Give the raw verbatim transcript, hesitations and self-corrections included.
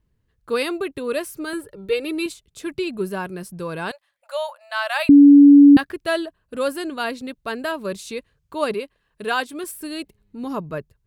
کویمبٹورس منٛز بیٚنہِ نِش چھُٹی گُزارنس دوران گوٚو نارائنن نکھہٕ تل روزن واجنہِ پنداہ ؤرشہِ کورِ راجمس سۭتۍ مُحبت۔